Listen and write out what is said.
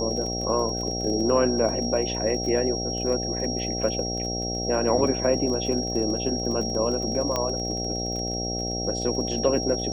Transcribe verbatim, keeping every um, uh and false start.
ده اه كنت من النوع اللي احب اعيش حياتي يعني، وفي نفس الوقت ما احبش الفشل. يعني عمري في حياتي ما شلت ما شلت ماده ولا في الجامعه ولا في القسم، بس ما كنتش ضاغط نفسي